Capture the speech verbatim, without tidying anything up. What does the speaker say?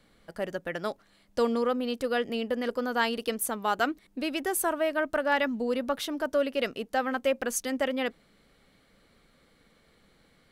കരുതപ്പെടുന്നു. തൊണ്ണൂറ് മിനിറ്റുകൾ നീണ്ടുനിൽക്കുന്നതായിരിക്കും സംവാദം. വിവിധ സർവേകൾ പ്രകാരം ഭൂരിപക്ഷം കത്തോലിക്കരും ഇത്തവണത്തെ പ്രസിഡന്റ് തെരഞ്ഞെടുപ്പ്